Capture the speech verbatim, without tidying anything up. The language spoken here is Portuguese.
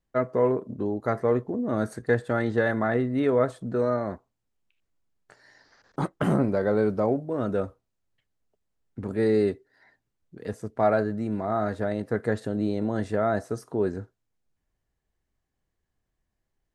Cató- do católico, não. Essa questão aí já é mais, de, eu acho, da, da galera da Umbanda. Porque essas paradas de mar já entra a questão de Iemanjá, essas coisas.